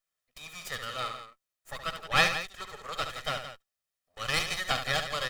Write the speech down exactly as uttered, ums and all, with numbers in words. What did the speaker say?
T V चॅनलां फकत वायट इतल्यो खबरो दाखयतात, बरेय कितें दाखयात मरे.